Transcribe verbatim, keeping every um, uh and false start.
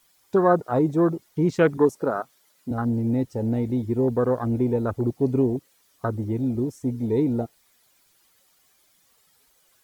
ಇಷ್ಟವಾದ I Jod tea ಶರ್ಟ್ಗೋಸ್ಕರ ನಾನು ನಿನ್ನೆ ಚೆನ್ನೈಲಿ ಇರೋ ಬರೋ ಅಂಗಡಿಲೆಲ್ಲ ಹುಡುಕಿದ್ರೂ ಅದು ಎಲ್ಲೂ ಸಿಗಲೇ ಇಲ್ಲ.